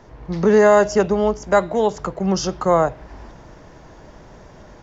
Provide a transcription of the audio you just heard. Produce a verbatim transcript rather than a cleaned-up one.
Блядь, я думал, у тебя голос как у мужика.